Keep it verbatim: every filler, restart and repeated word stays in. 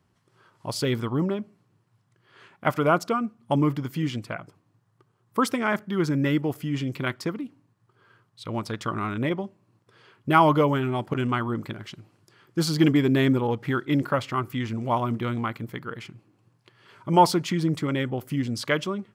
I'll save the room name. After that's done, I'll move to the Fusion tab. First thing I have to do is enable Fusion connectivity. So once I turn on enable, now I'll go in and I'll put in my room connection. This is going to be the name that will appear in Crestron Fusion while I'm doing my configuration. I'm also choosing to enable Fusion scheduling,